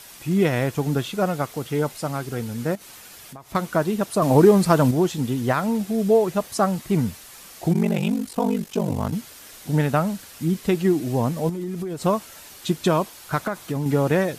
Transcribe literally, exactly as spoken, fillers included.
뒤에 조금 더 시간을 갖고 재협상하기로 했는데 막판까지 협상 어려운 사정 무엇인지 양 후보 협상팀 국민의힘 성일종 의원, 국민의당 이태규 의원 오늘 일부에서 직접 각각 연결해